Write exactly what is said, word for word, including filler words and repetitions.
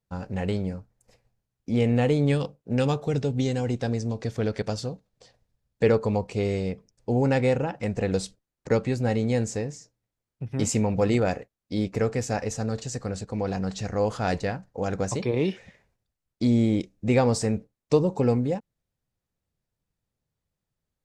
a Nariño. Y en Nariño, no me acuerdo bien ahorita mismo qué fue lo que pasó, pero como que hubo una guerra entre los propios nariñenses y Ujú. Simón Bolívar. Y creo que esa, esa noche se conoce como la Noche Roja allá o algo Ok. así. Y digamos, en todo Colombia